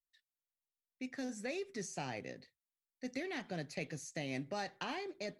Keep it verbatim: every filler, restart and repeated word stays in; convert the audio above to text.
because they've decided that they're not going to take a stand. But I'm at